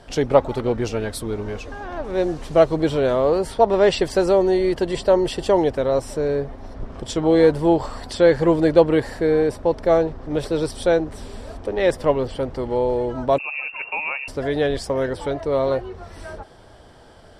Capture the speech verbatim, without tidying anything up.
Czyli braku tego obieżenia, jak sugerujesz? Nie wiem, czy braku obieżenia. Słabe wejście w sezon i to gdzieś tam się ciągnie teraz. Potrzebuję dwóch, trzech równych, dobrych spotkań. Myślę, że sprzęt to nie jest problem sprzętu, bo bardziej ustawienia niż samego sprzętu, ale